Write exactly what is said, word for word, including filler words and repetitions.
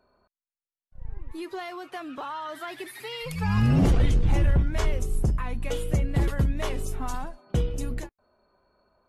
You play with them balls like it's FIFA. Hit or miss, I guess they never miss, huh? You got